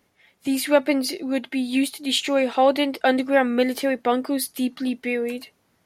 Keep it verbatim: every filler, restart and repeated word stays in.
These weapons would be used to destroy hardened underground military bunkers deeply buried.